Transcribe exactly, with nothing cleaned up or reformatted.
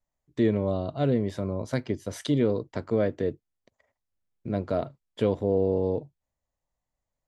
っていうのは、ある意味その、さっき言ってたスキルを蓄えて、なんか情報を